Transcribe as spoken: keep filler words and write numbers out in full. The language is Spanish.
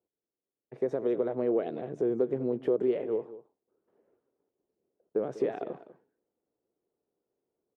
Es que esa película es muy buena. Siento que es mucho riesgo. Demasiado.